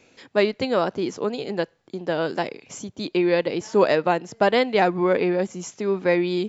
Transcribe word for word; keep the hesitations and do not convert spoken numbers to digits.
but you think about it it's only in the in the like city area that is so advanced but then their rural areas is still very